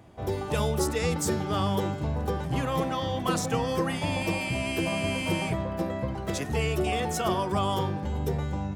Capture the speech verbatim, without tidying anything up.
Don't stay too long, you don't know my story, but you think it's all wrong.